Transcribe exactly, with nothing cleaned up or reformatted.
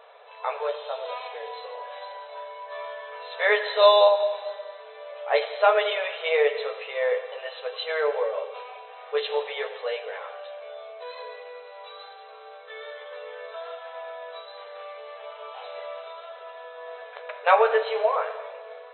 I'm going to summon a spirit soul. Spirit soul, I summon you here to appear in this material world, which will be your playground. Now what does he want?